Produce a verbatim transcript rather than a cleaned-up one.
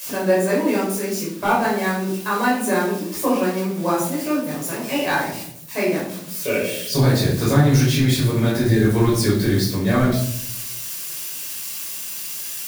trendach zajmujących się badaniami, analizami i tworzeniem własnych rozwiązań A I. Hej, Jan. Cześć. Słuchajcie, to zanim rzucimy się w odmęty tej rewolucji, o której wspomniałem,